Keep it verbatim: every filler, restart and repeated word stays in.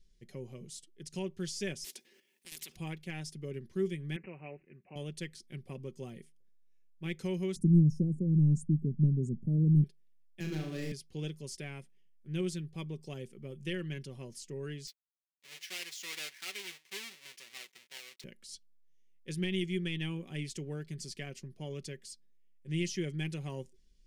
my co-host. It's called Persist, and it's a podcast about improving mental health in politics and public life. My co-host, Emil Scheffel, and I speak with members of parliament, M L As, political staff, and those in public life about their mental health stories, and try to sort out how to improve mental health in politics. As many of you may know, I used to work in Saskatchewan politics, and the issue of mental health